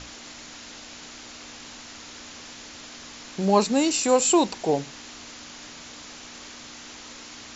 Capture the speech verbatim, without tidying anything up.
можно еще шутку